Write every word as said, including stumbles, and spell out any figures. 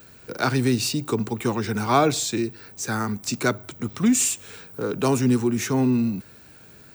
Arriver ici comme procureur général, c'est un petit cap de plus euh, dans une évolution